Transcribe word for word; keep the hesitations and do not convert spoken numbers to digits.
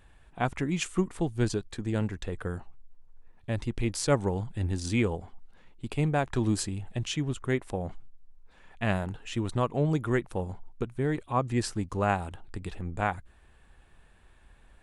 After each fruitful visit to the undertaker, and he paid several in his zeal, he came back to Lucy, and she was grateful. And she was not only grateful, but very obviously glad to get him back.